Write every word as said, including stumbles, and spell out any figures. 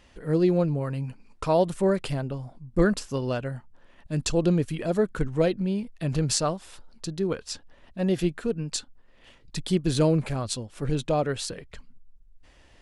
early one morning, called for a candle, burnt the letter, and told him if he ever could write me and himself, to do it, and if he couldn't, to keep his own counsel for his daughter's sake.